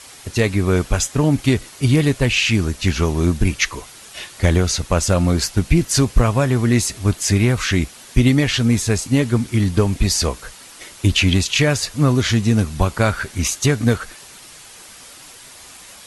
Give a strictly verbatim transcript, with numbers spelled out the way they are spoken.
Натягивая по стромке, еле тащила тяжелую бричку. Колеса по самую ступицу проваливались в отсыревший, перемешанный со снегом и льдом песок. И через час на лошадиных боках и стегнах